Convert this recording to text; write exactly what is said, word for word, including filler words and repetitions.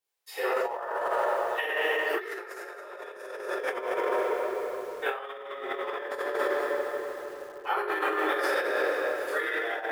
tear apart. And, and the reason I said that is, now, I would do, like I said, three